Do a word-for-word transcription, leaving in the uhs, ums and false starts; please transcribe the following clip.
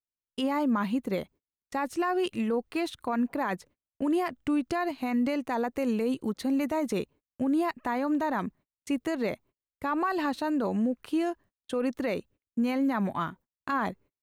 ᱮᱭᱟᱭ ᱢᱟᱹᱦᱤᱛ ᱨᱮ ᱪᱟᱪᱟᱞᱟᱣᱤᱡ ᱞᱳᱠᱮᱥ ᱠᱚᱱᱚᱠᱨᱟᱡ ᱩᱱᱤᱭᱟᱜ ᱴᱩᱭᱴᱟᱨ ᱦᱮᱱᱰᱮᱞ ᱛᱟᱞᱟᱛᱮ ᱞᱟᱹᱭ ᱩᱪᱷᱟᱹᱱ ᱞᱮᱫᱟᱭ ᱡᱮ ᱩᱱᱤᱭᱟᱜ ᱛᱟᱭᱚᱢ ᱫᱟᱨᱟᱢ ᱪᱤᱛᱟᱹᱨ ᱨᱮ ᱠᱟᱢᱟᱞ ᱦᱟᱥᱟᱱ ᱫᱚ ᱢᱩᱠᱷᱤᱭᱟᱹ ᱪᱚᱨᱤᱛ ᱨᱮᱭ ᱧᱮᱞᱧᱟᱢᱚᱜᱼᱟ ᱟᱨ